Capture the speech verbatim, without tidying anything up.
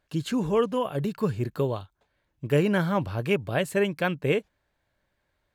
ᱠᱤᱪᱷᱩ ᱦᱚᱲ ᱫᱚ ᱟᱹᱰᱤ ᱠᱚ ᱦᱤᱨᱠᱷᱟᱹᱣᱟ ᱾ ᱜᱟᱭᱱᱟᱦᱟ ᱵᱷᱟᱜᱮ ᱵᱟᱭ ᱥᱮᱨᱮᱧ ᱠᱟᱱᱛᱮ ᱾